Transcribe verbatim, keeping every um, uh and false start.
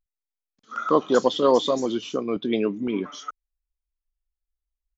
Как я построила самую защищенную треню в мире?